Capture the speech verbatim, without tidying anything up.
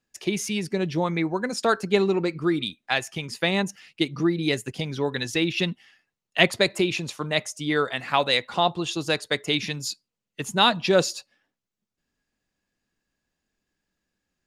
K C is going to join me. We're going to start to get a little bit greedy as Kings fans, get greedy as the Kings organization. Expectations for next year and how they accomplish those expectations. It's not just